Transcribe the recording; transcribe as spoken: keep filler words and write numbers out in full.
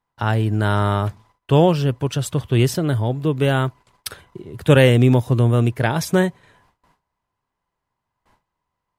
aj na to, že počas tohto jesenného obdobia, ktoré je mimochodom veľmi krásne,